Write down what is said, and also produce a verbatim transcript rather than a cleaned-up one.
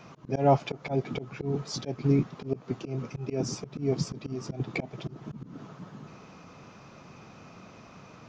Thereafter Calcutta grew steadily till it became India's city of cities and capital.